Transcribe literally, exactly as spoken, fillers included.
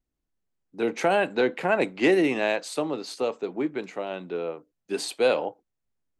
they're trying, they're kind of getting at some of the stuff that we've been trying to dispel.